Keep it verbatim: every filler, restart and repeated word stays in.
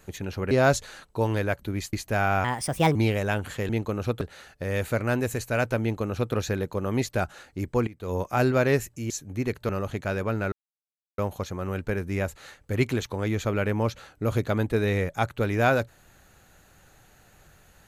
Comisiones Obreras, con el activista social Miguel Ángel, bien con nosotros. Eh, Fernández estará también con nosotros el economista Hipólito Álvarez y director tecnológica de Valnalón, José Manuel Pérez Díaz Pericles. Con ellos hablaremos, lógicamente, de actualidad.